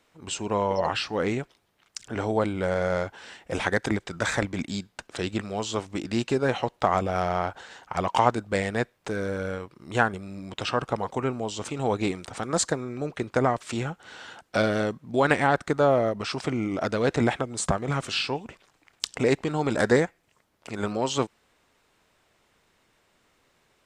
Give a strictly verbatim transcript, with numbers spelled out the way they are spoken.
بصورة عشوائية، اللي هو ال- الحاجات اللي بتتدخل بالايد، فيجي الموظف بايديه كده يحط على على قاعدة بيانات آه، يعني متشاركة مع كل الموظفين هو جه امتى، فالناس كان ممكن تلعب فيها. آه، وانا قاعد كده بشوف الادوات اللي احنا بنستعملها في الشغل، لقيت منهم الاداة اللي الموظف